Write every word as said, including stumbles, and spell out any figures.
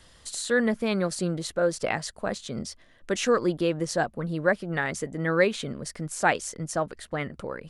Sir Nathaniel seemed disposed to ask questions, but shortly gave this up when he recognized that the narration was concise and self-explanatory.